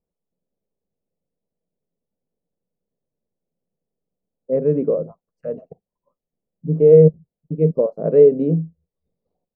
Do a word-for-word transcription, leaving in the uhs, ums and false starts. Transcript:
E re di cosa? Cioè, di che, di che cosa? Re di?